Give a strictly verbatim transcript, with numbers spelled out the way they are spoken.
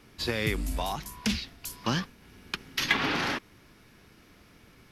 Say what? What?